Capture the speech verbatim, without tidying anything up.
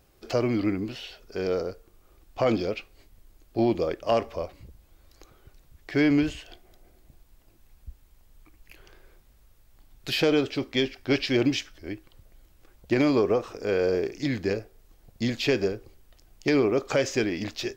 Tarım ürünümüz e, pancar, buğday, arpa. Köyümüz dışarıya çok geç göç vermiş bir köy. Genel olarak e, ilde, ilçede, genel olarak Kayseri ilçe